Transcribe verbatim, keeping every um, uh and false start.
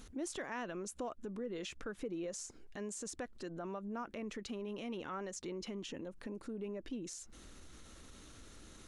Mister Adams thought the British perfidious, and suspected them of not entertaining any honest intention of concluding a peace.